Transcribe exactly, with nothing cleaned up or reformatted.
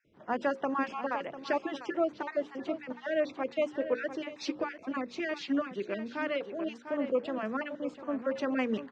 această majorare. Și atunci ce rost are să începem iarăși cu acea speculație și cu în aceeași logică, în care unii spun un procent mai mare, unii spun un procent mai mic.